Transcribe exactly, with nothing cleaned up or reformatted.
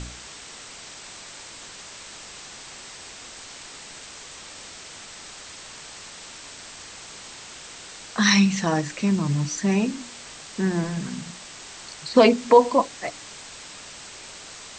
Ay, ¿sabes qué? No, no sé. Mm, soy poco,